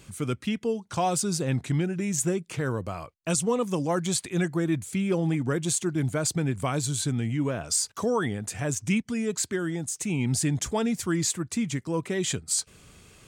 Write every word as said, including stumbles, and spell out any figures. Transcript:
for the people, causes, and communities they care about. As one of the largest integrated fee-only registered investment advisors in the U S, Corient has deeply experienced teams in twenty-three strategic locations.